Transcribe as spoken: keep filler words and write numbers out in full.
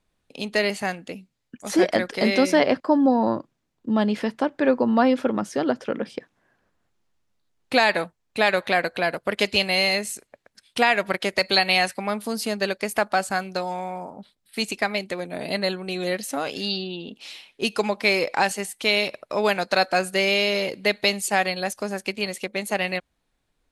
Interesante. O Sí, sea, creo ent- entonces que es como manifestar, pero con más información la astrología. claro, claro, claro, claro, porque tienes, claro, porque te planeas como en función de lo que está pasando físicamente, bueno, en el universo y, y como que haces que, o bueno, tratas de, de pensar en las cosas que tienes que pensar en el